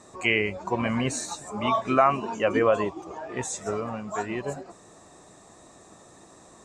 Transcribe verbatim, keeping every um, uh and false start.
che, come miss Bigland gli aveva detto, essi dovevano impedire